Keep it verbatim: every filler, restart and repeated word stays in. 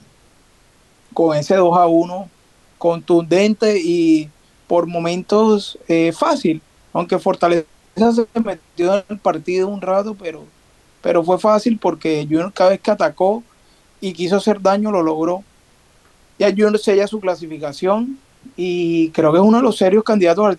con ese dos a uno contundente y por momentos eh, fácil, aunque Fortaleza se metió en el partido un rato, pero, pero fue fácil porque Junior cada vez que atacó y quiso hacer daño lo logró. Ya Junior sella su clasificación y creo que es uno de los serios candidatos al